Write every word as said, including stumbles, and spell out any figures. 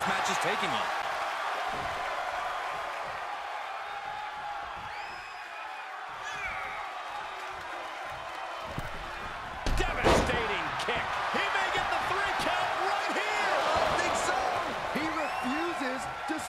match is taking on. Devastating kick. He may get the three count right here. I don't think so. He refuses to